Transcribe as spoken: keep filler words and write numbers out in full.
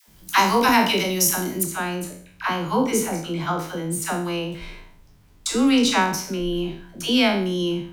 I hope I have given you some insights. I hope this has been helpful in some way. Do reach out to me, D M me,